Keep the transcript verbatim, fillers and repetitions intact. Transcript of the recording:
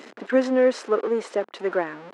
The prisoner slowly stepped to the ground.